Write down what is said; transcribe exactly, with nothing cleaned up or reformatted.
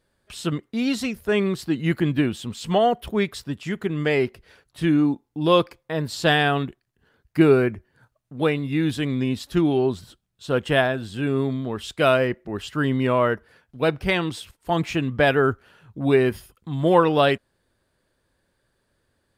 Some easy things that you can do, some small tweaks that you can make to look and sound good when using these tools such as Zoom or Skype or StreamYard. Webcams function better with more light.